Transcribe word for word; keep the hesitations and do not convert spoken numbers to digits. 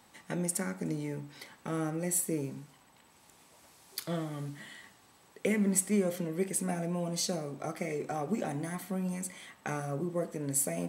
I miss talking to you. Um, let's see. Um, Ebony Steele from the Ricky Smiley Morning Show. Okay, uh, we are not friends. Uh, we worked in the same